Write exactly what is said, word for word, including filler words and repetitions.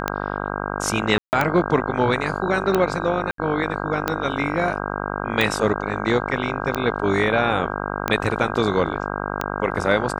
Sin embargo, por como venía jugando el Barcelona, como viene jugando en la liga, me sorprendió que el Inter le pudiera meter tantos goles. Porque sabemos